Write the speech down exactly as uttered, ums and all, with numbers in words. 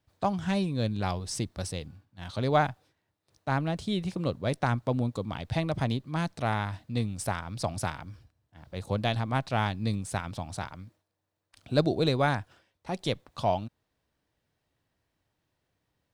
ต้องให้เงินเรา สิบเปอร์เซ็นต์ นะเขาเรียกว่าตามหน้าที่ที่กำหนดไว้ตามประมวลกฎหมายแพ่งและพาณิชย์มาตราหนึ่งสามสองสามไปค้นได้ทำมาตราหนึ่งสามสองสามระบุไว้เลยว่าถ้าเก็บของ